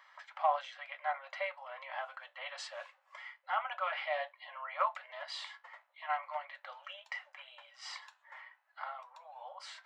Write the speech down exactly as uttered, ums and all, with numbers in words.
Click apologies, I get none of the table in, you have a good data set. Now I'm going to go ahead and reopen this, and I'm going to delete these uh, rules.